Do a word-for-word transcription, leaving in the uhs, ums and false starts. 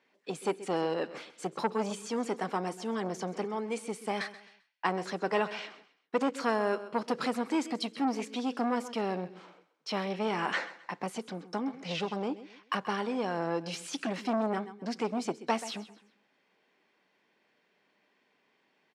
Et cette, euh, cette proposition, cette information, elle me semble tellement nécessaire à notre époque. Alors, peut-être euh, pour te présenter, est-ce que tu peux nous expliquer comment est-ce que tu es arrivé à, à passer ton temps, tes journées, à parler euh, du cycle féminin? D'où t'es venue cette passion?